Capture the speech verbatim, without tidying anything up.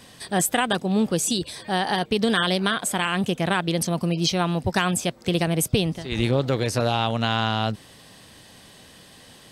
eh, strada comunque sì eh, pedonale, ma sarà anche carrabile, insomma, come dicevamo poc'anzi, a telecamere spente. Sì, ricordo che sarà una